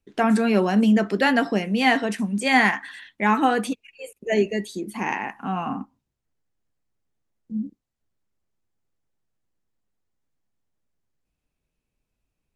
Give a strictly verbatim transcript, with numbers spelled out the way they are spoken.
当中有文明的不断的毁灭和重建，然后挺有意思的一个题材，嗯。嗯